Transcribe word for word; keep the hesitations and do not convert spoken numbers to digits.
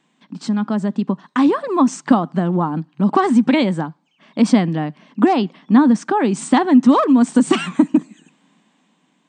Dice una cosa tipo I almost caught that one, l'ho quasi presa. E Chandler, great, now the score is seven to almost a seven.